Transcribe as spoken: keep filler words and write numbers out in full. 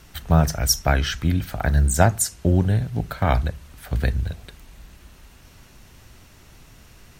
oftmals als Beispiel für einen Satz ohne Vokale verwendet.